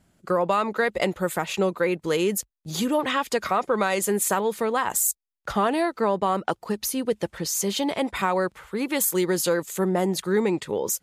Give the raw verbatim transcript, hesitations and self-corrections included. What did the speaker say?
Girl Bomb grip and professional grade blades, you don't have to compromise and settle for less. Conair Girl Bomb equips you with the precision and power previously reserved for men's grooming tools.